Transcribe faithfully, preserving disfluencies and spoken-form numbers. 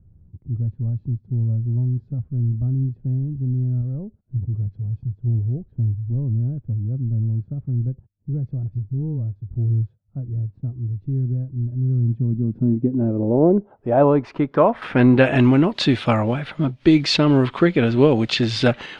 Congratulations to all those long-suffering Bunnies fans in the N R L, and congratulations to all the Hawks fans as well in the A F L. You haven't been long-suffering, but congratulations to all those supporters. Hope you had something to cheer about and, and really enjoyed your teams getting over the line. The A-League's kicked off, and uh, and we're not too far away from a big summer of cricket as well, which is uh,